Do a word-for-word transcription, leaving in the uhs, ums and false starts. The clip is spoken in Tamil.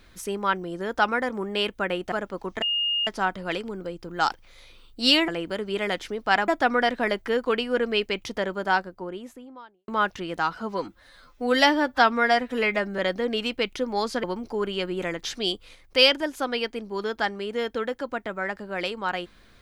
சீமான் மீது தமிழர் முன்னேற்படை தரப்பு குற்றச்சாட்டுகளை முன்வைத்துள்ளார். ஈழ தலைவர் வீரலட்சுமி பரப தமிழர்களுக்கு குடியுரிமை பெற்றுத் தருவதாக கூறி சீமான் ஏமாற்றியதாகவும் உலக தமிழர்களிடமிருந்து நிதி பெற்று மோசடியும் கூறிய வீரலட்சுமி தேர்தல் சமயத்தின் போது தன் மீது தொடுக்கப்பட்ட வழக்குகளை மறை